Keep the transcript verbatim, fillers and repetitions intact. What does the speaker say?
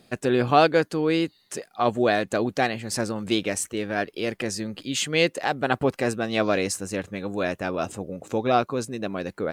hallgatóit, a Vuelta után és a szezon végeztével érkezünk ismét. Ebben a podcastben javarészt azért még a Vueltával fogunk foglalkozni, de majd a